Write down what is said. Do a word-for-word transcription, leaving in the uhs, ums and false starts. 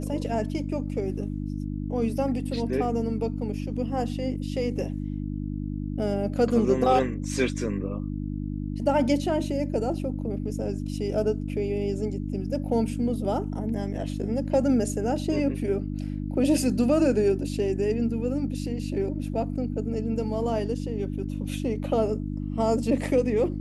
Mesela hiç erkek yok köyde. O yüzden bütün o İşte tarlanın bakımı, şu bu her şey şeyde. e, Kadındı. Daha kadınların sırtında. daha geçen şeye kadar çok komik. Mesela biz şey Aradaköy yazın gittiğimizde komşumuz var. Annem yaşlarında. Kadın mesela Hı şey hı. yapıyor. Kocası duvar örüyordu şeyde. Evin duvarının bir şeyi şey olmuş. Baktım kadın elinde malayla şey yapıyor. Top şey kar, harca karıyor.